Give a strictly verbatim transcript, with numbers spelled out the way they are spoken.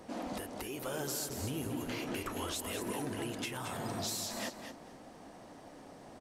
The Devas knew it was their only chance.